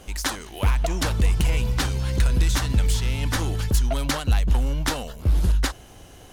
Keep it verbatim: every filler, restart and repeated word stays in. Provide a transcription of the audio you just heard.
do. I do what they can't do. Condition them shampoo. Two in one like boom boom.